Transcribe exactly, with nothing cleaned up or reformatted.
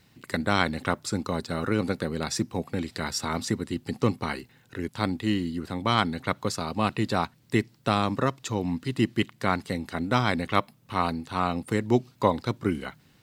กันได้นะครับซึ่งก็จะเริ่มตั้งแต่เวลา สิบหกนาฬิกาสามสิบนาทีเป็นต้นไปหรือท่านที่อยู่ทางบ้านนะครับก็สามารถที่จะติดตามรับชมพิธีปิดการแข่งขันได้นะครับผ่านทาง Facebook กองทัพเรือ